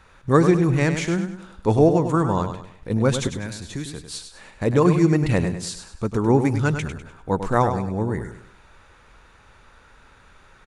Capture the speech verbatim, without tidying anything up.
Northern New Hampshire, the whole of Vermont, and western Massachusetts had no human tenants but the roving hunter or prowling warrior.